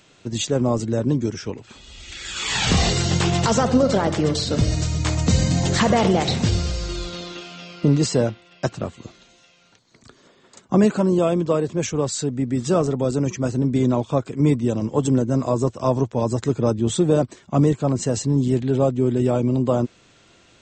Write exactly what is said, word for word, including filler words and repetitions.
İşlər Nazirlərinin görüşü olub. Azadlıq Radiosu. Xəbərlər. İndi isə ətraflı. Amerikanın Yayı Müdairə Etmə Şurası B B C Azərbaycan hökumətinin beynəlxalq medianın, o cümlədən Azad Avropa Azadlıq Radiosu və Amerikanın səsinin yerli radio ilə yayımının dayanması